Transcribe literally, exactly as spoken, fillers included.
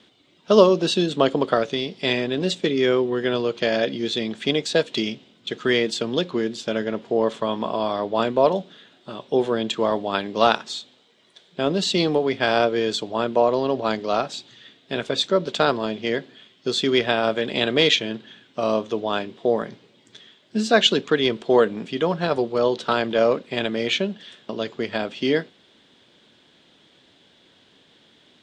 Hello, this is Michael McCarthy, and in this video we're going to look at using Phoenix F D to create some liquids that are going to pour from our wine bottle uh, over into our wine glass. Now in this scene what we have is a wine bottle and a wine glass, and if I scrub the timeline here you'll see we have an animation of the wine pouring. This is actually pretty important. If you don't have a well timed out animation like we have here,